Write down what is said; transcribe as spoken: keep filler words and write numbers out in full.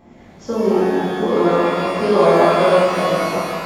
So we put a lot put a lot of water at the top